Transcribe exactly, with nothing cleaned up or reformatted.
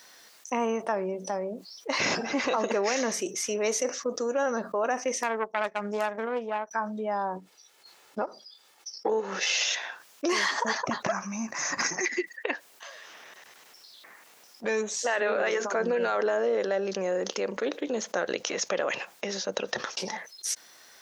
Ahí está bien, está bien. Aunque bueno, si, si ves el futuro, a lo mejor haces algo para cambiarlo y ya cambia, ¿no? Uff, también. Claro, ahí es cuando uno habla de la línea del tiempo y lo inestable que es, pero bueno, eso es otro tema.